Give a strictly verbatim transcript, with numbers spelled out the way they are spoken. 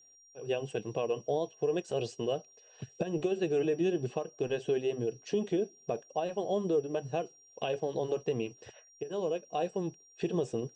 yanlış söyledim pardon. on altı Pro Max arasında ben gözle görülebilir bir fark göre söyleyemiyorum. Çünkü bak iPhone on dördün ben her iPhone on dört demeyeyim. Genel olarak iPhone firmasının